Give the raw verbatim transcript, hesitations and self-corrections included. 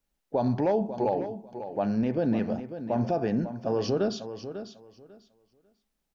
Quan plou, plou; quan neva, neva; quan fa vent, aleshores